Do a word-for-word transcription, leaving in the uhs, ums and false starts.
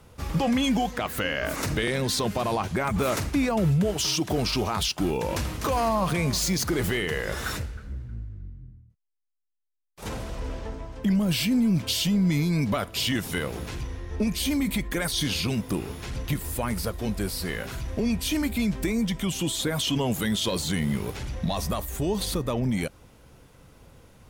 Domingo, café, bênção para largada e almoço com churrasco. Correm se inscrever. Imagine um time imbatível. Um time que cresce junto, que faz acontecer. Um time que entende que o sucesso não vem sozinho, mas na força da união.